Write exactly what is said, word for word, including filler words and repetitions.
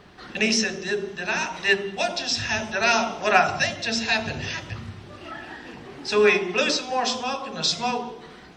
And he said, did, did I, did what just happened, did I, what I think just happened, happen? So he blew some more smoke, and the smoke